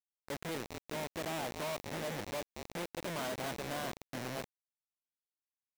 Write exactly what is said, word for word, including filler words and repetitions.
โอเคก็ก็ได้ก็ถ้างั้นผมก็ไม่ต้องมาทานกันหน้า